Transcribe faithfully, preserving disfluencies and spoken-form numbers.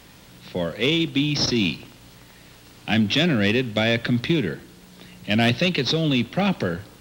For A B C, I'm generated by a computer, and I think it's only proper